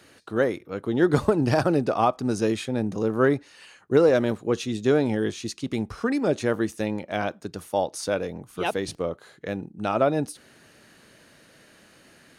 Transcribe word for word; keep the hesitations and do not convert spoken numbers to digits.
great. Like when you're going down into optimization and delivery, really, I mean, what she's doing here is she's keeping pretty much everything at the default setting for yep. Facebook and not on Instagram.